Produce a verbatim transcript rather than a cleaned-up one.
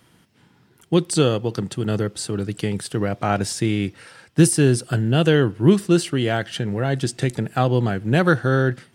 What's up? Welcome to another episode of the Gangster Rap Odyssey. This is another ruthless reaction where I just take an album I've never heard